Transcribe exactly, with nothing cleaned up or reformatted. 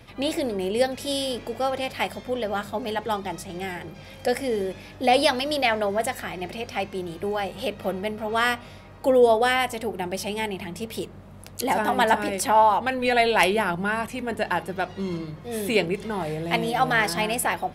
นี่คือหนึ่งในเรื่องที่ Google ประเทศไทยเขาพูดเลยว่าเขาไม่รับรองการใช้งานก็คือแล้วยังไม่มีแนวโน้มว่าจะขายในประเทศไทยปีนี้ด้วยเหตุผลเป็นเพราะว่ากลัวว่าจะถูกนำไปใช้งานในทางที่ผิดแล้วต้องมารับผิดชอบมันมีอะไรหลายอย่างมากที่มันจะอาจจะแบบเสี่ยงนิดหน่อยอะไรอันนี้เอามาใช้ในสายของ